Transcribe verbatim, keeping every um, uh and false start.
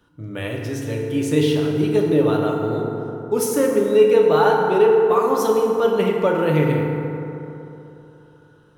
मैं जिस लड़की से शादी करने वाला हूँ, उससे मिलने के बाद मेरे पाँव ज़मीन पर नहीं पड़ रहे हैं।